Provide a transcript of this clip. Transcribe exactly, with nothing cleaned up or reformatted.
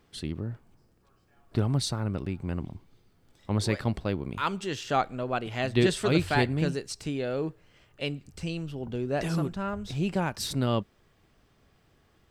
receiver. Dude, I'm going to sign him at league minimum. I'm going to say, Wait, come play with me. I'm just shocked nobody has. Dude, just for the fact because it's T O, and teams will do that Dude, sometimes. He got snubbed